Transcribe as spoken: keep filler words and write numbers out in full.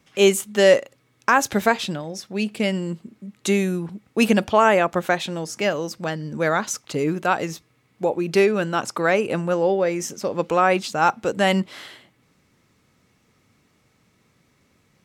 is that as professionals, we can do, we can apply our professional skills when we're asked to. That is what we do, and that's great, and we'll always sort of oblige that. But then